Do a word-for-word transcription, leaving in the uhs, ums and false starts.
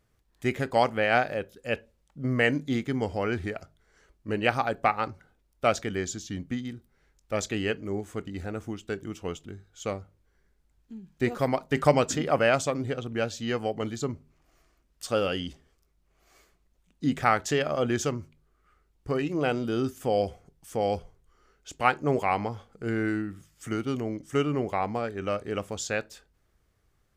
Det kan godt være, at, at man ikke må holde her, men jeg har et barn, der skal læse sin bil, der skal hjem nu, fordi han er fuldstændig utrøstelig. Så det kommer, det kommer til at være sådan her, som jeg siger, hvor man ligesom træder i, i karakter og ligesom på en eller anden led får, får sprængt nogle rammer, øh, flyttet, nogle, flyttet nogle rammer eller, eller får sat